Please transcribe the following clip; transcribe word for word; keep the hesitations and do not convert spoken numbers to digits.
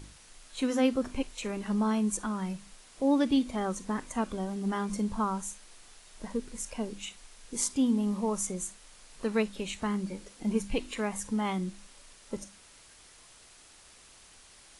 She was able to picture in her mind's eye all the details of that tableau in the mountain pass, the hopeless coach, the steaming horses, the rakish bandit and his picturesque men, but